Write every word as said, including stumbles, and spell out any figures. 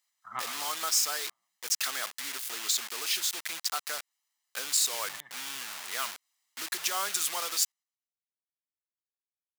Uh-huh. I must say, it's come out beautifully with some delicious-looking tucker inside. Mmm, yum. Luka Jones is one of the